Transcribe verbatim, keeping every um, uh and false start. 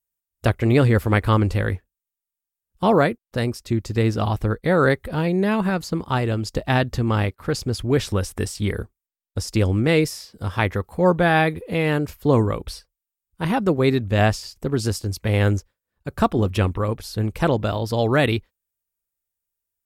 Doctor Neal here for my commentary. All right, thanks to today's author, Eric, I now have some items to add to my Christmas wish list this year. A steel mace, a Hydro Core bag, and flow ropes. I have the weighted vest, the resistance bands, a couple of jump ropes, and kettlebells already.